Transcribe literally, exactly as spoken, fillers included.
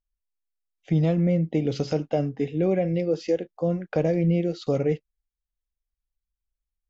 Finalmente los asaltantes logran negociar con Carabineros su arresto.